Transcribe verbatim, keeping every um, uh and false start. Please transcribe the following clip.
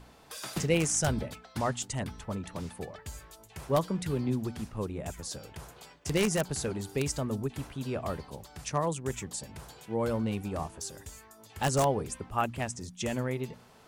Today is Sunday, March tenth, twenty twenty-four. Welcome to a new Wikipedia episode. Today's episode is based on the Wikipedia article, Charles Richardson, Royal Navy Officer. As always, the podcast is generated